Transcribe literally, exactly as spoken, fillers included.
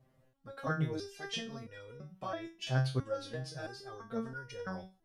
McCartney was affectionately known by Chatswood residents as our Governor General.